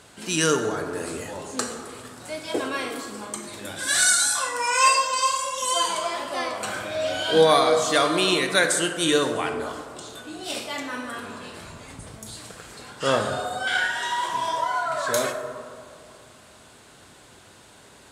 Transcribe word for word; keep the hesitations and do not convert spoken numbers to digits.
第二碗了耶。这间妈妈也喜欢。哇，小咪也在吃第二碗了。你也在妈妈。嗯。行。